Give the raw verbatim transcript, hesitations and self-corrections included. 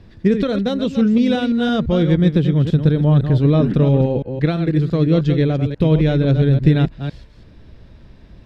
Direttore, andando sul Milan, poi ovviamente ci concentreremo anche sull'altro grande risultato di oggi, che è la vittoria della Fiorentina